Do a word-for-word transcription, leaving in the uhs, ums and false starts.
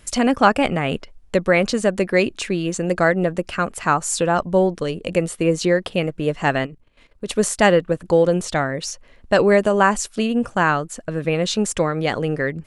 ten o'clock at night, the branches of the great trees in the garden of the Count's house stood out boldly against the azure canopy of heaven, which was studded with golden stars, but where the last fleeting clouds of a vanishing storm yet lingered.